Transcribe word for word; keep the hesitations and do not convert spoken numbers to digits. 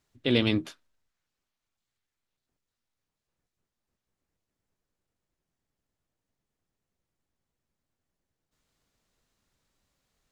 elemento.